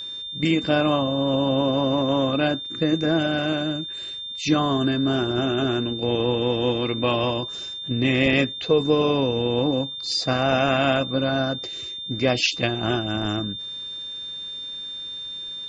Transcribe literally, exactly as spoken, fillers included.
بیقرارت پدر، جان من قربان تو و صبرت گشتم.